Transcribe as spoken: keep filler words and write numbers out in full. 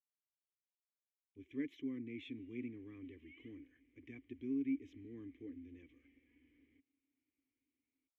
With threats to our nation waiting around every corner, adaptability is more important than ever.